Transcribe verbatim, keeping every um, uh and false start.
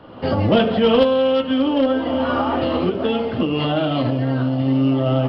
What you're doing with the clown like